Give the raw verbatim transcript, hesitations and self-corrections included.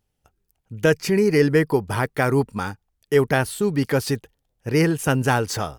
दक्षिणी रेलवेको भागका रूपमा एउटा सुविकसित रेल सञ्जाल छ।